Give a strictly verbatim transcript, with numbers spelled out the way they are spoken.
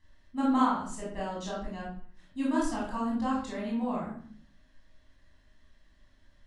"Mamma," said Belle, jumping up, "you must not call him doctor any more."